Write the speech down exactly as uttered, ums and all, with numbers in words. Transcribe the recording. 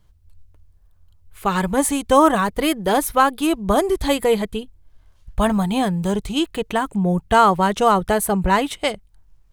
Pharmacy તો રાત્રે દસ વાગ્યે બંધ થઈ ગઈ હતી, પણ મને અંદરથી કેટલાક મોટા અવાજો આવતા સંભળાય છે.